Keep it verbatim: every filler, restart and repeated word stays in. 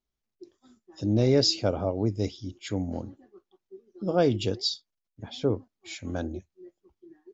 Tenna-as keṛheɣ widak yettcummun, dɣa yeǧǧa-tt, meḥsub ccemma-nni.